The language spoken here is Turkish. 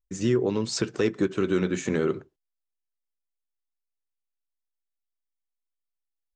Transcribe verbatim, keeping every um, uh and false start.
Zee onun sırtlayıp götürdüğünü düşünüyorum.